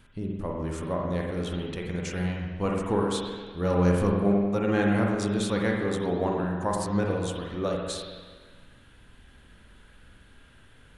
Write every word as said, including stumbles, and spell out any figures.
He'd probably forgotten the echoes when he'd taken the train, but of course, railway folk won't let a man who happens to dislike echoes go wandering across the meadows where he likes.